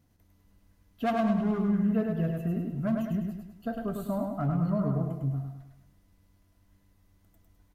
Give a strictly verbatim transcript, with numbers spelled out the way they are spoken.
quarante-deux rue Villette Gâté, vingt-huit, quatre cents à Nogent-le-Rotrou